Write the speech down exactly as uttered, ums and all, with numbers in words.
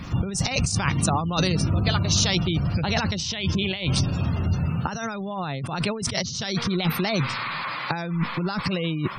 If it was X Factor, I'm like this. I get like a shaky, I get like a shaky leg. I don't know why, but I always get a shaky left leg. Um, but luckily,